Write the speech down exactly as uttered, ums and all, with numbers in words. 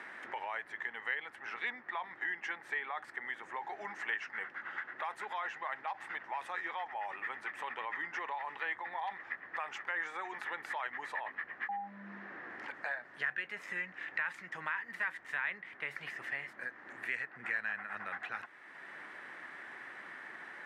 Bereiten können wählen zwischen Rind, Lamm, Hühnchen, Seelachs, Gemüseflocken und Fleischknepp. Dazu reichen wir einen Napf mit Wasser Ihrer Wahl. Wenn Sie besondere Wünsche oder Anregungen haben, dann sprechen Sie uns, wenn es sein muss, an. Äh, ja, bitteschön. Darf es ein Tomatensaft sein? Der ist nicht so fest. Äh, wir hätten gerne einen anderen Platz.